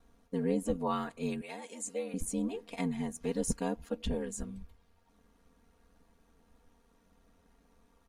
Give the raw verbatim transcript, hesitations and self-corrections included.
The reservoir area is very scenic and has better scope for tourism.